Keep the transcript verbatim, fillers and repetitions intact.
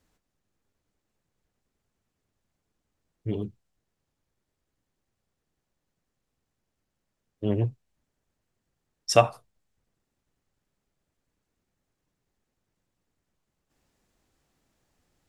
مم. مم. صح.